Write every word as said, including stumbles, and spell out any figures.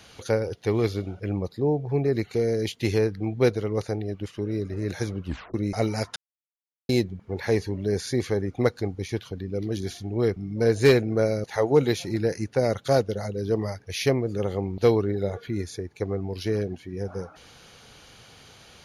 التوازن المطلوب. هنالك اجتهاد المبادرة الوطنية الدستورية اللي هي الحزب الدستوري على الأقل من حيث الصفة اللي يتمكن باش يدخل إلى مجلس النواب ما زال ما تحولش إلى إطار قادر على جمع الشمل رغم دور يلعب فيه السيد كمال مرجان في هذا